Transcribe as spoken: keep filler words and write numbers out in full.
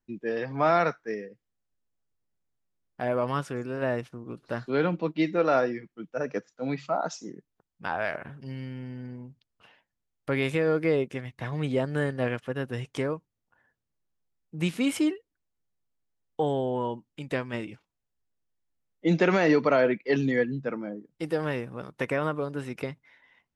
Es Marte. A ver, vamos a subirle la dificultad. Sube un poquito la dificultad, que esto está muy fácil. A ver. mm, porque es que veo que, que me estás humillando en la respuesta. Entonces, ¿qué? ¿Difícil o intermedio? Intermedio para ver el nivel intermedio. Intermedio. Bueno, te queda una pregunta, así que.